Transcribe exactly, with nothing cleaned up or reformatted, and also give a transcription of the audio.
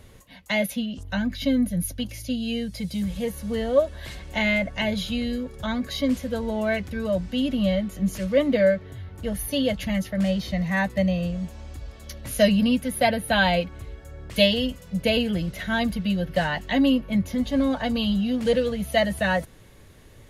as he unctions and speaks to you to do his will, and as you unction to the Lord through obedience and surrender, you'll see a transformation happening. So you need to set aside day, daily time to be with God. I mean, intentional. I mean, you literally set aside